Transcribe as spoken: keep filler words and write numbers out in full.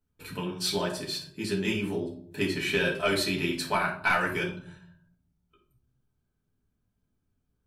in the slightest. He's an evil piece of shit, O C D twat, arrogant.